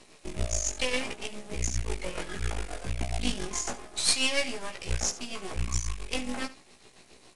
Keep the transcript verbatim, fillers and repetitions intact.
stayed in this hotel. Please share your experience in the